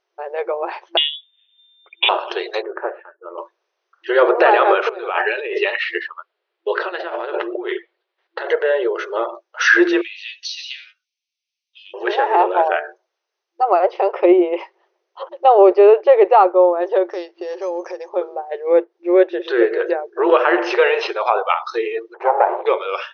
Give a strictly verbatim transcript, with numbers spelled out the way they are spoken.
买那个 WiFi。啊，这那就太选择了，就要不带两本书对吧？人类简史什么？我看了一下，好像不贵，它这边有什么十几美金七天无限制的 WiFi。那完全可以。那我觉得这个价格我完全可以接受，我肯定会买。如果如果只是这个价格，如果还是几个人一起的话，对吧？可以只买一个，对吧？